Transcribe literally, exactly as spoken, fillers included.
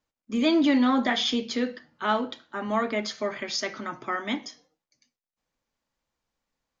Didn't you know that she took out a mortgage for her second apartment?